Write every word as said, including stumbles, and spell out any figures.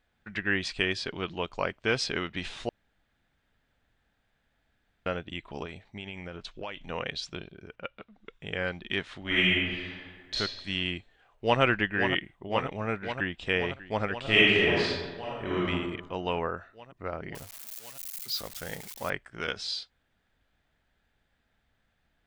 degrees case, it would look like this. It would be flat presented equally, meaning that it's white noise. The, uh, and if we took the one hundred degree one hundred degree K, one hundred K case, it would be a lower value, something like this.